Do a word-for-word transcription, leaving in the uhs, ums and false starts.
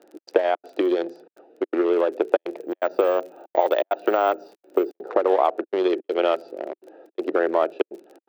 staff, students. We'd really like to thank NASA, all the astronauts for this incredible opportunity they've given us. Uh, thank you very much. And